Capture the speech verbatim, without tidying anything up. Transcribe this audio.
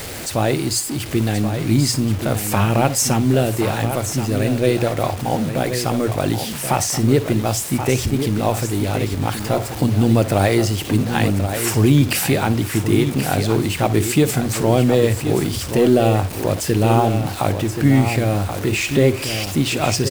Zwei ist, ich bin ein riesen Fahrradsammler, der einfach diese Rennräder oder auch Mountainbikes sammelt, weil ich fasziniert bin, was die Technik im Laufe der Jahre gemacht hat. Und Nummer drei ist, ich bin ein Freak für Antiquitäten. Also ich habe vier, fünf Räume, wo ich Teller, Porzellan, alte Bücher, Besteck, Tischaccessoires,